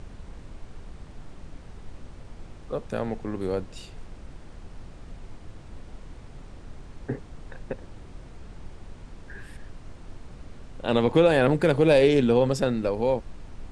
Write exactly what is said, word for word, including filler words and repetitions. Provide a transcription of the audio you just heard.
بالظبط يا عم، كله بيودي. انا باكلها يعني، ممكن اكلها ايه اللي هو مثلا لو هو